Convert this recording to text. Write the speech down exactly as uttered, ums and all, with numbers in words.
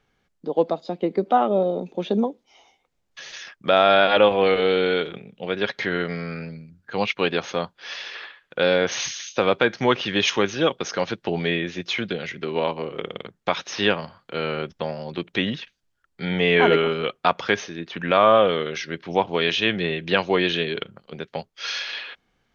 de repartir quelque part euh, prochainement? Bah alors, euh, on va dire que hum, comment je pourrais dire ça? Euh, ça va pas être moi qui vais choisir parce qu'en fait pour mes études, je vais devoir euh, partir euh, dans d'autres pays. Mais Ah, d'accord. euh, après ces études-là, euh, je vais pouvoir voyager, mais bien voyager, euh, honnêtement.